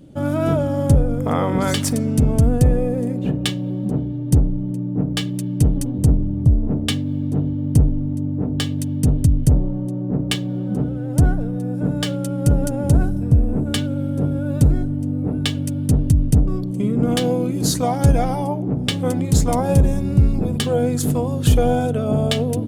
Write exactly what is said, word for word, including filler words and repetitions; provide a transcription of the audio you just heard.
I'm acting weird. You know you slide out and you slide in with graceful shadow.